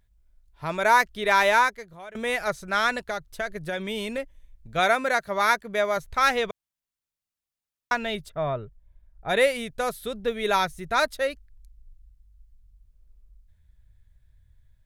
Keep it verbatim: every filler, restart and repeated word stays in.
हमरा किरायाक घरमे स्नान कक्षक जमीन गरम रखबाक व्यवस्था हेबाक नहि छल। अरे ई तँ शुद्ध विलासिता छैक!